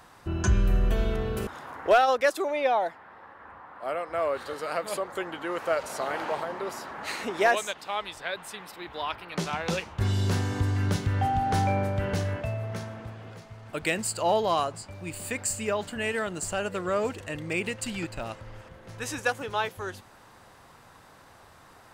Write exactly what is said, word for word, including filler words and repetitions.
Well, guess where we are? I don't know. Does it have something to do with that sign behind us? Yes. The one that Tommy's head seems to be blocking entirely. Against all odds, we fixed the alternator on the side of the road and made it to Utah. This is definitely my first